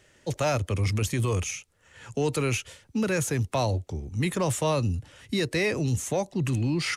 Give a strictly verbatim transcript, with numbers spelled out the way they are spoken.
Voltar para os bastidores. Outras merecem palco, microfone e até um foco de luz